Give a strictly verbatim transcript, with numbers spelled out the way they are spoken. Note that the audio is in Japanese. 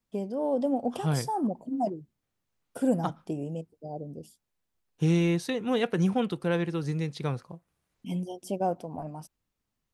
けど、でもお客はい。さんもかなり来るなあ、っていうイメージがあるんです。へえ、それもうやっぱ日本と比べると全然違うんですか？全然違うと思います。